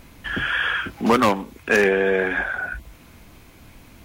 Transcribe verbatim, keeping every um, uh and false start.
Bueno, eh,